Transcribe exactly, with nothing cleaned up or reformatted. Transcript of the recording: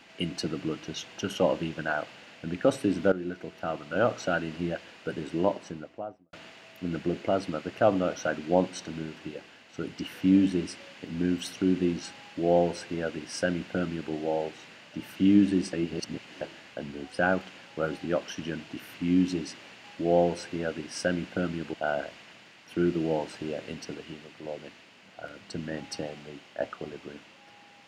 into the blood to, to sort of even out. And because there's very little carbon dioxide in here, but there's lots in the plasma, in the blood plasma, the carbon dioxide wants to move here. So it diffuses, it moves through these walls here, these semi-permeable walls, diffuses and moves out, whereas the oxygen diffuses walls here, these semi-permeable, uh, through the walls here into the hemoglobin uh, to maintain the equilibrium.